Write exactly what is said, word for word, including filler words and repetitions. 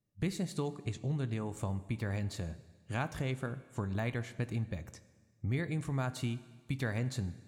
Business Talk is onderdeel van Pieter Hensen, raadgever voor leiders met impact. Meer informatie pieter hensen